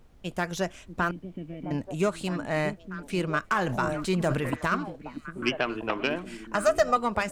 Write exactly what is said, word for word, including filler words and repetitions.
I także pan Joachim, firma Alba. Dzień dobry, witam. Witam, dzień dobry. A zatem mogą państwo